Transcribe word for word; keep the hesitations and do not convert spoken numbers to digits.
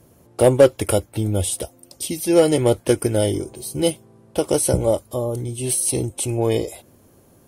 頑張って買ってみました。傷はね、全くないようですね。高さがにじゅっセンチ超え。